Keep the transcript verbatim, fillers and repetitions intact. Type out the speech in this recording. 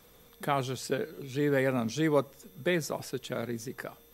kaže se, žive jedan život bez osjećaja rizika.